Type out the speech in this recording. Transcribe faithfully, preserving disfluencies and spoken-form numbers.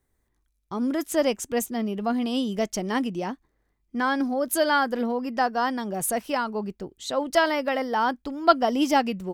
ಅಮೃತ್ಸರ್ ಎಕ್ಸ್‌ಪ್ರೆಸ್‌ನ ನಿರ್ವಹಣೆ ಈಗ ಚೆನ್ನಾಗಿದ್ಯಾ? ನಾನ್ ಹೋದ್ಸಲ ಅದ್ರಲ್ಲ್ ಹೋಗಿದ್ದಾಗ ನಂಗ್ ಅಸಹ್ಯ ಆಗೋಗಿತ್ತು. ಶೌಚಾಲಯಗಳೆಲ್ಲ ತುಂಬಾ ಗಲೀಜಾಗಿದ್ವು.